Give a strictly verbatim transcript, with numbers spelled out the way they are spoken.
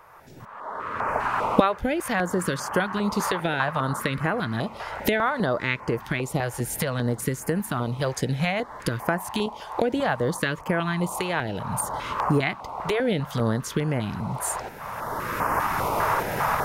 While praise houses are struggling to survive on Saint Helena, there are no active praise houses still in existence on Hilton Head, Daufuskie, or the other South Carolina Sea Islands. Yet, their influence remains.